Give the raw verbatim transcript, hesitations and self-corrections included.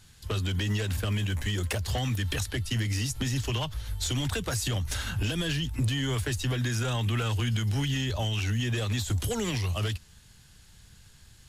Espace de baignade fermé depuis quatre ans, des perspectives existent, mais il faudra se montrer patient. La magie du Festival des Arts de la rue de Bouillé en juillet dernier se prolonge avec